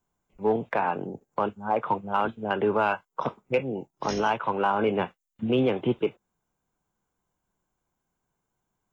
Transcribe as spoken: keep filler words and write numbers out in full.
วงการออนไลน์ของเรานะหรือว่าคอนเทนต์ออนไลน์ของเรานี่นะมีหยังที่เป็น